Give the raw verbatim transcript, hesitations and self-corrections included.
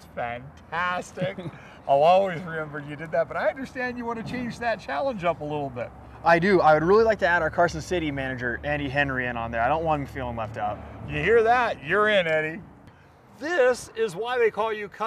Fantastic. I'll always remember you did that, but I understand you want to change that challenge up a little bit. I do. I would really like to add our Carson City manager, Andy Henry, in on there. I don't want him feeling left out. You hear that? You're in, Eddie. This is why they call you